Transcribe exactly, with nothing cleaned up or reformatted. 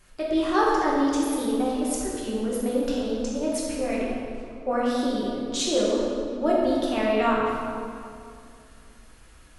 It behoved Ali to see that his perfume was maintained in its purity, or he, Chu, would be carried off.